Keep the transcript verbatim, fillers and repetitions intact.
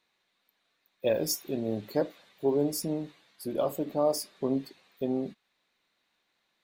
Er ist in den Cape-Provinzen Südafrikas und in